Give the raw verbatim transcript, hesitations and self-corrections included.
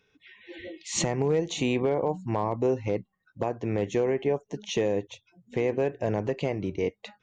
Samuel Cheever of Marblehead, but the majority of the church favored another candidate.